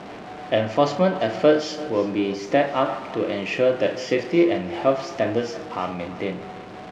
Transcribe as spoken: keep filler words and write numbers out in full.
Enforcement efforts will be stepped up to ensure that safety and health standards are maintained.